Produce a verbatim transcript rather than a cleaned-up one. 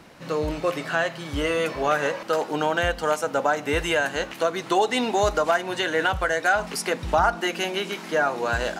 तो उनको दिखाया कि ये हुआ है, तो उन्होंने थोड़ा सा दवाई दे दिया है। तो अभी दो दिन वो दवाई मुझे लेना पड़ेगा, उसके बाद देखेंगे कि क्या हुआ है।